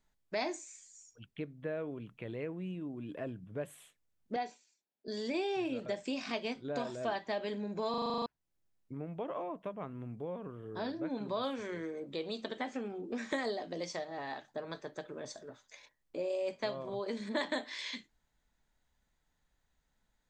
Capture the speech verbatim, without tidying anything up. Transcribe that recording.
بس. والكبدة والكلاوي والقلب بس. بس ليه؟ ده لا، في حاجات لا، تحفة. لا. طب الممبار. ممبار، اه طبعا ممبار. آه، باكله الممبار بس. جميل. طب انت عارف الم... لا بلاش أ- طالما انت بتاكله بلاش اقول إيه. طب اه. و...